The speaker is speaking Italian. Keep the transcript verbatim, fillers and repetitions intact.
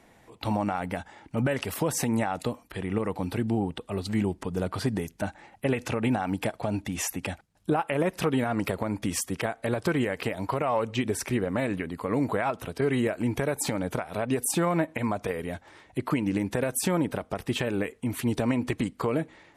Tomonaga, Nobel che fu assegnato per il loro contributo allo sviluppo della cosiddetta elettrodinamica quantistica. La elettrodinamica quantistica è la teoria che ancora oggi descrive meglio di qualunque altra teoria l'interazione tra radiazione e materia, e quindi le interazioni tra particelle infinitamente piccole